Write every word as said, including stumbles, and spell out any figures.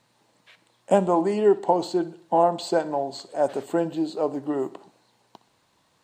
And the leader posted armed sentinels at the fringes of the group.